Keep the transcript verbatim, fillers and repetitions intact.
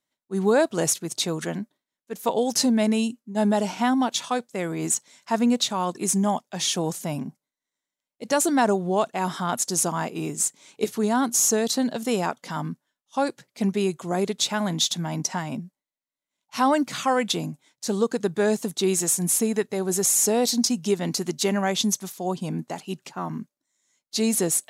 We were blessed with children, but for all too many, no matter how much hope there is, having a child is not a sure thing. It doesn't matter what our heart's desire is. If we aren't certain of the outcome, hope can be a greater challenge to maintain. How encouraging to look at the birth of Jesus and see that there was a certainty given to the generations before him that he'd come. Jesus,